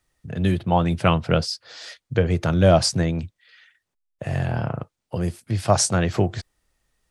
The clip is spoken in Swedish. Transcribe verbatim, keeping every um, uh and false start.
en utmaning framför oss. Vi behöver hitta en lösning. Eh, och vi, vi fastnar i fokus